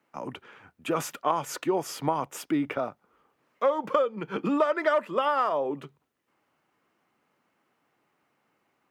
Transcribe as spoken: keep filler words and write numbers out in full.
Just ask your smart speaker. Open! Learning out loud!